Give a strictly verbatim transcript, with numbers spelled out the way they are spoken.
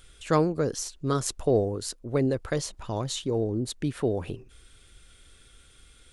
Strongest must pause when the precipice yawns before him.